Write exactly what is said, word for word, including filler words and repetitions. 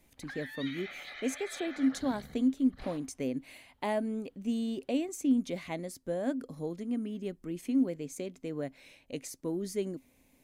to hear from you. Let's get straight into our thinking point then. Um, the A N C in Johannesburg holding a media briefing where they said they were exposing